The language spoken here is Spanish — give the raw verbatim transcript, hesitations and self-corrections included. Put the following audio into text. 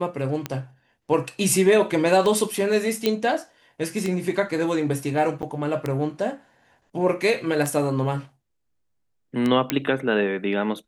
misma pregunta. Porque, y si veo que me da dos opciones distintas, es que significa que debo de investigar un poco más la pregunta porque me la está dando mal. No aplicas la de, digamos,